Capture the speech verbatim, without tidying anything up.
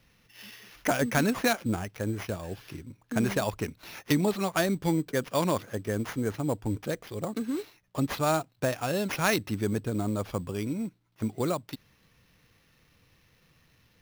Kann, kann es ja, nein, kann es ja auch geben. Kann mhm. es ja auch geben. Ich muss noch einen Punkt jetzt auch noch ergänzen. Jetzt haben wir Punkt sechs, oder? Mhm. Und zwar bei allen Zeit, die wir miteinander verbringen, im Urlaub,